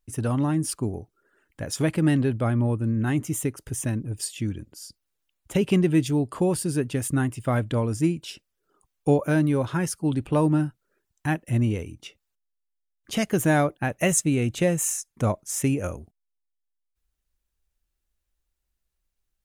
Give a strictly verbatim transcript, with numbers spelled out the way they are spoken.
an online school that's recommended by more than ninety-six percent of students. Take individual courses at just ninety-five dollars each, or earn your high school diploma at any age. Check us out at s v h s dot co.